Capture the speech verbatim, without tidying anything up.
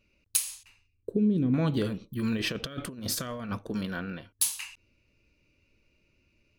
kumi na moja jumlisha tatu ni sawa na kumi na nne.